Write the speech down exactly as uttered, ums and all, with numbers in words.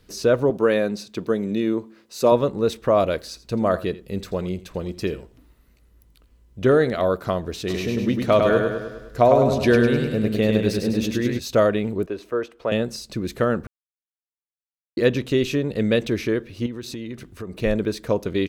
several brands to bring new solventless products to market in twenty twenty-two. During our conversation, we cover Colin's journey in the cannabis industry, starting with his first plants to his current the education and mentorship he received from cannabis cultivation